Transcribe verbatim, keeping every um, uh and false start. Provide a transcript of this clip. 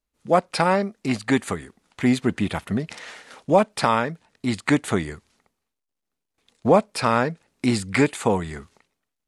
What time is good for you? Please repeat after me. What time is good for you? What time is good for you?